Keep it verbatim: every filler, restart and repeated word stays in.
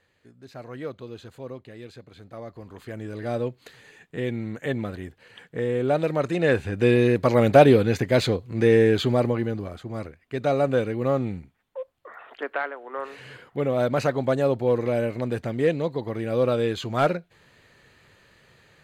desarrolló todo ese foro que ayer se presentaba con Rufián y Delgado en, en Madrid. Eh, Lander Martínez, de parlamentario, en este caso, de Sumar Mugimendua. Sumar, ¿qué tal, Lander? Egunon. ¿Qué tal, Egunon? Bueno, además acompañado por Hernández también, ¿no? Co-coordinadora de Sumar.